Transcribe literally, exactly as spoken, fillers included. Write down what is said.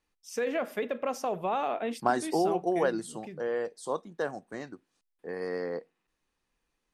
seja feita para salvar a instituição. Mas, ô, ô Ellison, é, só te interrompendo, é,